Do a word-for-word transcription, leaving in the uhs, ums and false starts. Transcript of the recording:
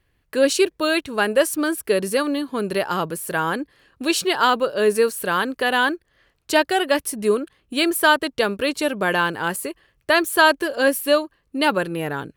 کٲشِر پٲٹھۍ ونٛدس منٛز کٔرۍزیٚو نہٕ ہُنٛدرِ آبہٕ سرٛان وٕشنہِ آبہٕ ٲسۍزیٚو سرٛان کران چکر گژھِ دیُن ییٚمہِ ساتہٕ ٹیمپریچر بڑان آسہِ تمہِ ساتہٕ ٲسۍزیٚو نٮ۪بر نیران۔